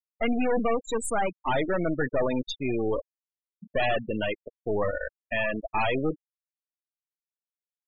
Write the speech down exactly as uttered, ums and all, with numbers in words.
And we were both just like... I remember going to bed the night before, and I would